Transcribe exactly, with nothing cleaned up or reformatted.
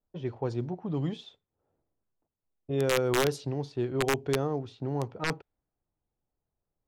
J'ai croisé beaucoup de Russes et heu, ouais, sinon c'est européen ou sinon un peu un p